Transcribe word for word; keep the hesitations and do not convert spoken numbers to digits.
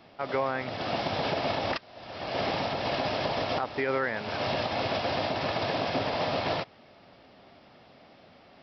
Now going out the other end.